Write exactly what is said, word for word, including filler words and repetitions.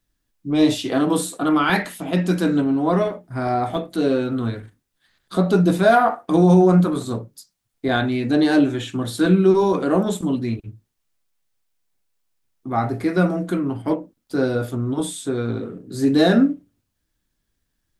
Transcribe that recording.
ماشي، انا بص انا معاك في حتة ان من ورا هحط نوير. خط الدفاع هو هو انت بالظبط، يعني داني الفيش، مارسيلو، راموس، مالديني. بعد كده ممكن نحط في النص زيدان،